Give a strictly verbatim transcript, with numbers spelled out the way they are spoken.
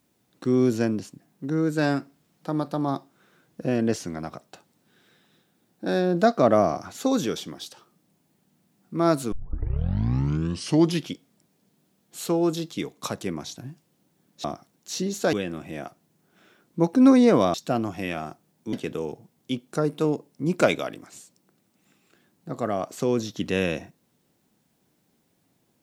偶然ですね。偶然たまたま、えー、レッスンがなかった、えー、だから掃除をしました。まず掃除機掃除機をかけましたね。小さい上の部屋、僕の家は下の部屋だけどいっかいとにかいがあります。だから掃除機で